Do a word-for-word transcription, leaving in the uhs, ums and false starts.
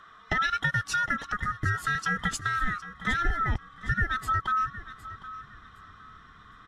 アメリカと中国とか正常化している。